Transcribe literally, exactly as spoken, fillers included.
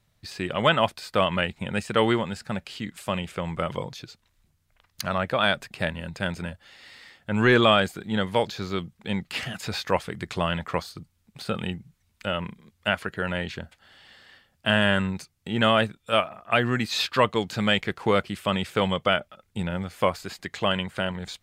You see, I went off to start making it, and they said, oh, we want this kind of cute, funny film about vultures. And I got out to Kenya and Tanzania and realized that, you know, vultures are in catastrophic decline across the, certainly um, Africa and Asia. And, you know, I uh, I really struggled to make a quirky, funny film about, you know, the fastest declining family of